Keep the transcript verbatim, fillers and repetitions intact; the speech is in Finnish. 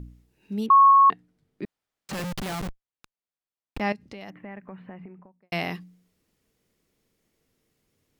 miten yhteisöt ja käyttäjät verkossa esim. Kokee